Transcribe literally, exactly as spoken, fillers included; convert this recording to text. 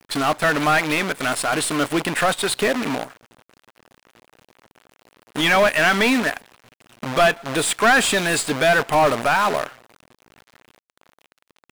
And I'll turn to Mike Nemeth and I said, I just don't know if we can trust this kid anymore. You know what? And I mean that. But discretion is the better part of valor.